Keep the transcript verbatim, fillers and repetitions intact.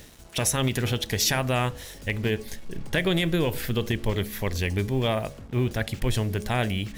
czasami troszeczkę siada, jakby tego nie było do tej pory w Fordzie, jakby była, był taki poziom detali